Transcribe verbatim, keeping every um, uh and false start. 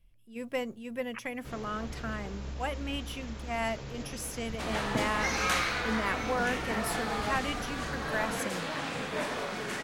you've been you've been a trainer for a long time. What made you get interested in that in that work, and sort of how did you progress in that?